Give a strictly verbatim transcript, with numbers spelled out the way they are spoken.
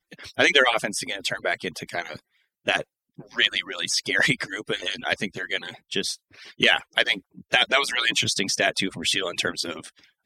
I think their offense is going to turn back into kind of that really, really scary group. And, and I think they're going to just, yeah, I think that, that was a really interesting stat too from Sheila in terms of